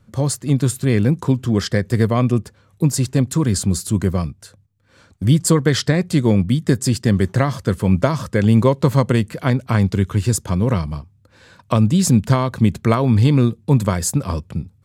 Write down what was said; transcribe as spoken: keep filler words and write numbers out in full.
postindustriellen Kulturstätte gewandelt und sich dem Tourismus zugewandt. Wie zur Bestätigung bietet sich dem Betrachter vom Dach der Lingotto-Fabrik ein eindrückliches Panorama. An diesem Tag mit blauem Himmel und weißen Alpen.